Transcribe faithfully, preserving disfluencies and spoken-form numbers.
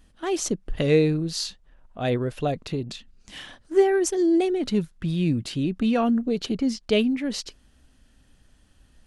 I suppose, I reflected, there is a limit of beauty beyond which it is dangerous to